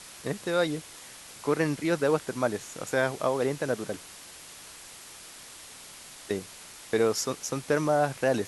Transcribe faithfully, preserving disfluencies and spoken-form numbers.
En este valle corren ríos de aguas termales, o sea, agua caliente natural. Sí. Pero son, son termas reales,